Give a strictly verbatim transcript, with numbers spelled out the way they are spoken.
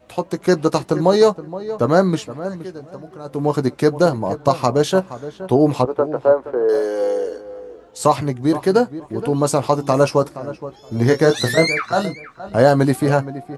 تحط الكبده تحت الميه تمام. مش معنى كده انت ممكن هتقوم واخد الكبده مقطعها يا باشا، تقوم حاططها انت فاهم في صحن كبير كده، وتقوم مثلا حاطط عليها شويه اللي هي كانت تفاهم قلب، هيعمل ايه فيها؟